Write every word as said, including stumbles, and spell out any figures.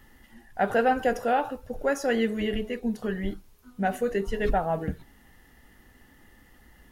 Après vingt-quatre heures, pourquoi seriez-vous irrité contre lui ? Ma faute est irréparable.